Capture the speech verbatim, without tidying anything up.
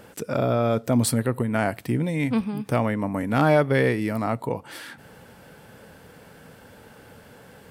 Uh, tamo su nekako i najaktivniji, uh-huh. tamo imamo i najave i onako